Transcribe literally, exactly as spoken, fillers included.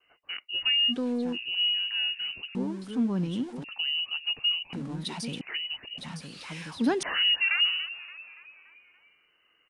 도 충분히 그리고 자세히 자세히 잘 읽었습니다. 우선